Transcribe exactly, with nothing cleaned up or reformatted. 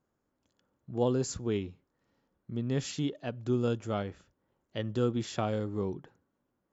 Wallace Way Munshi Abdullah Drive and Derbyshire Road